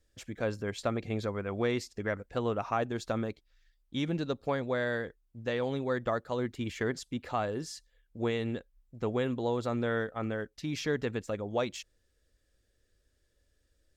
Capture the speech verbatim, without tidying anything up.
because their stomach hangs over their waist. They grab a pillow to hide their stomach, even to the point where they only wear dark colored t-shirts because when the wind blows on their on their t-shirt, if it's like a white